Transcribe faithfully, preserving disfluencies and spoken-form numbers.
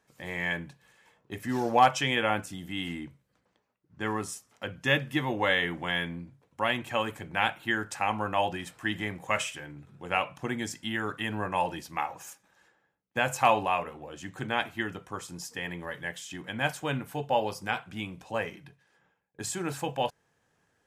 And if you were watching it on T V, there was a dead giveaway when Brian Kelly could not hear Tom Rinaldi's pregame question without putting his ear in Rinaldi's mouth. That's how loud it was. You could not hear the person standing right next to you. And that's when football was not being played. As soon as football